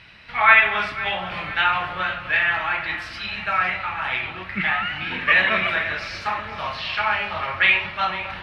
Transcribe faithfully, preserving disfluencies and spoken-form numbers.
I was born, thou wert there, I did see thy eye look at me, then like the sun doth shine on a rain bunny.